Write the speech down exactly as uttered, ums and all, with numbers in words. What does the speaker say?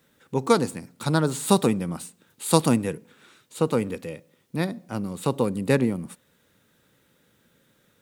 僕はですね、必ず外に出ます。外に出る。外に出て、ね、あの外に出るような